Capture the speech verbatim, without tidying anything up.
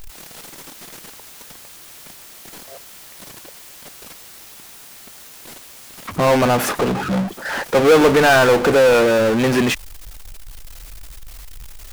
اه ما انا هفتكر. طب يلا بينا لو كده ننزل نشوف